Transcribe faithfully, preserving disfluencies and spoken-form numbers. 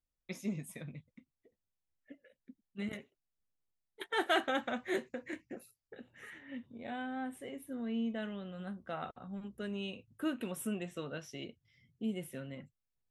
美味しいですよね。ね。いやー、スイスもいいだろうな。なんか、本当に空気も澄んでそうだし、いいですよね。